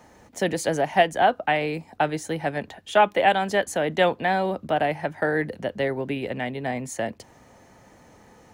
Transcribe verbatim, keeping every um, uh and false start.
So just as a heads up, I obviously haven't shopped the add-ons yet, so I don't know, but I have heard that there will be a ninety-nine cent